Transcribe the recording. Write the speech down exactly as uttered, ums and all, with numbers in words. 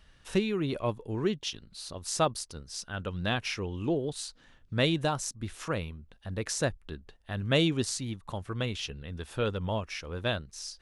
Theory of origins, of substance, and of natural laws may thus be framed and accepted, and may receive confirmation in the further march of events.